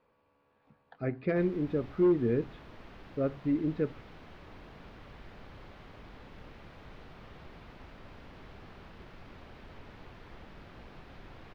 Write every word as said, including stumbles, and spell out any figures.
I can interpret it, but the interp